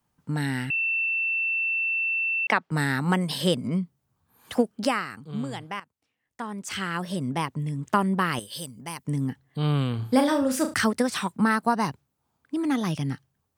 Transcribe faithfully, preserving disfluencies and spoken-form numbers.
มากลับมามันเห็นทุกอย่างเหมือนแบบตอนเช้าเห็นแบบนึงตอนบ่ายเห็นแบบนึงอ่ะแล้วเรารู้สึก culture shock มากว่าแบบนี่มันอะไรกันอ่ะ